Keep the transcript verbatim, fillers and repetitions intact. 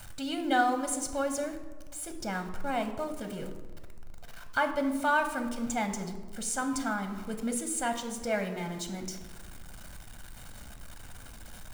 Do you know, Missus Poyser? Sit down, pray, both of you. I've been far from contented for some time with Missus Satchel's dairy management.